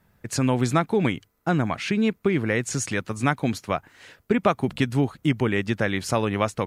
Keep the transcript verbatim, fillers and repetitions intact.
Это новый знакомый, а на машине появляется след от знакомства. При покупке двух и более деталей в салоне «Восток»